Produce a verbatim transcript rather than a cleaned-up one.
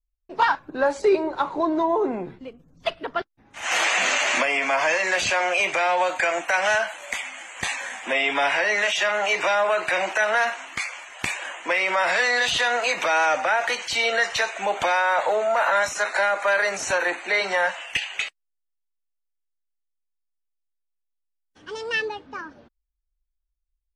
Pa! Lasing ako nun. Lintik na pala. May mahal na siyang iba, wag kang tanga. May mahal na siyang iba, wag kang tanga. May mahal na siyang iba, bakit chinachat mo pa? Umaasa ka pa rin sa reply niya. Anong number to?